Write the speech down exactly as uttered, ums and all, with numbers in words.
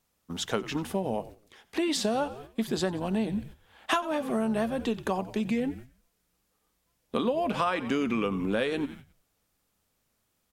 Coaching four. Please, sir, if there's anyone in, however and ever did God begin? The Lord High Doodlem lay in...